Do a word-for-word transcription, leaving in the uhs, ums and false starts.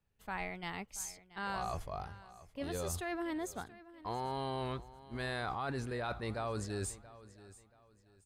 Fire next. Um, Wildfire. Give us yeah. the story behind this one. Um, man, honestly, I think I was just